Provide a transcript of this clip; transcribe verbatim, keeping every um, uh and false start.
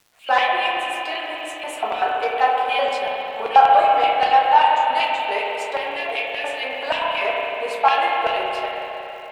Flying system के संबंध एकटा खेल छै, मुदा ओहिमे कलाकार झुलैत झुलैत स्टैंडर्ड एकटा श्रृंखला के निष्पादित करैत छै।